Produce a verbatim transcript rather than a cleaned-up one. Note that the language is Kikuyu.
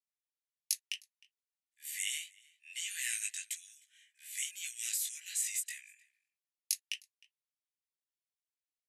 V niyo ya gatatu. V niyo wa solar system.